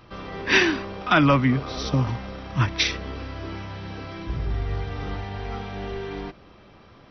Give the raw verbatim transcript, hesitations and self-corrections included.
I love you so much.